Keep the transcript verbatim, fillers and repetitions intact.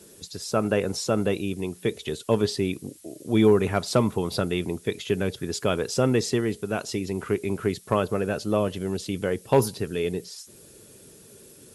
to Sunday and Sunday evening fixtures. Obviously, we already have some form of Sunday evening fixture, notably the Sky Bet Sunday series, but that sees incre- increased prize money. That's largely been received very positively, and it's